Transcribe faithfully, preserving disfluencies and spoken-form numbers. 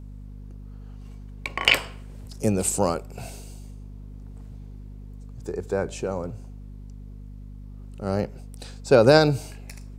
in the front, if that's showing. All right, so then